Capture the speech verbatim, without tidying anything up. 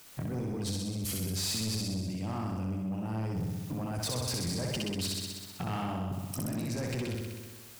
And really, what does it mean for this season and beyond? I mean, when I when I talk to executives, um, many executives